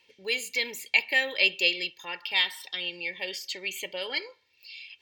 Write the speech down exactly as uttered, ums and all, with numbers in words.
Wisdom's Echo, a daily podcast. I am your host, Teresa Bowen.